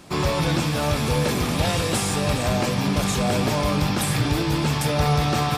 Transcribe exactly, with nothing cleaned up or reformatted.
Another medicine, how much I want to die.